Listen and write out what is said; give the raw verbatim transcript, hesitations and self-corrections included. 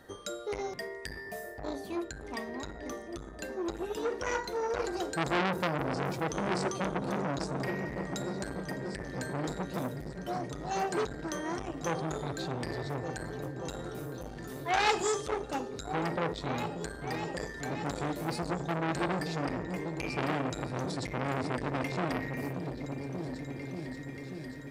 Vamos lá, a gente vai começar aqui um pouquinho mais, né? Mais um pouquinho. Bota um pratinho, Zuzão. Põe um pratinho. Um pratinho que vocês vão comer direitinho. Você lembra que vocês comeram sempre direitinho?